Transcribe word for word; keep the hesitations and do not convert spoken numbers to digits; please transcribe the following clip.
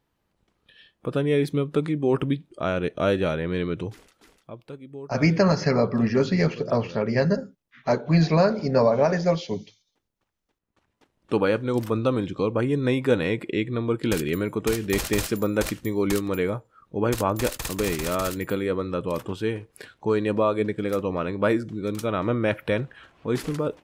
पता नहीं यार इसमें अब तक ही बोट भी आ रहे आए जा रहे हैं मेरे में तो अब तक ही boat Habita en la selva plujosa i aust- australiana, a Queensland i Nova Gal·les del Sud. तो भाई अपने को बंदा मिल चुका है और भाई ये नई गन है एक एक नंबर की लग रही है मेरे को तो ये देखते हैं इससे बंदा कितनी गोलियों में मरेगा। ओ भाई भाग गया अबे यार निकल गया बंदा तो हाथों से कोई नहीं अब आगे निकलेगा तो मारेंगे भाई। इस गन का नाम है मैक टेन और इसमें